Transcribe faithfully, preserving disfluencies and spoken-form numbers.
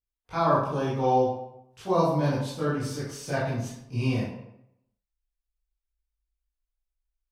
Power play goal, twelve minutes, thirty-six seconds in.